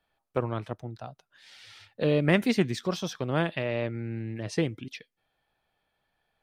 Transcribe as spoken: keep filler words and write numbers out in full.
per un'altra puntata. Eh, Memphis il discorso secondo me è, è semplice.